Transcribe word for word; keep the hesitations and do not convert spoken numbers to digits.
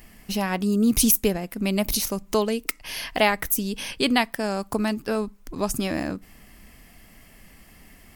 žádný jiný příspěvek mi nepřišlo tolik reakcí, jednak koment, vlastně